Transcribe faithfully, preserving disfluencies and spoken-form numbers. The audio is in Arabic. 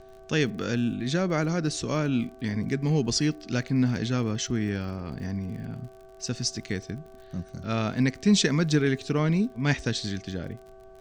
طيب الإجابة على هذا السؤال يعني قد ما هو بسيط لكنها إجابة شوية يعني sophisticated. آه إنك تنشئ متجر إلكتروني ما يحتاج تسجيل تجاري.